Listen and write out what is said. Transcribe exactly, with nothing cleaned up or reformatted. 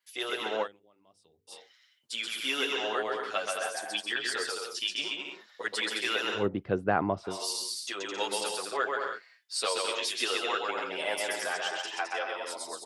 feel it more in one muscle? Do you feel it more because that's weaker, so it's fatiguing? Or do you feel it more because that muscle's doing most of the work, so you just feel it working and the answer is actually to have the other muscles work